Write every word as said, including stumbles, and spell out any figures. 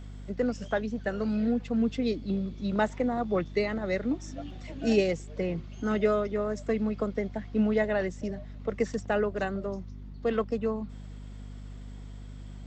gente nos está visitando mucho, mucho y, y, y más que nada voltean a vernos y este, no, yo, yo estoy muy contenta y muy agradecida porque se está logrando pues lo que yo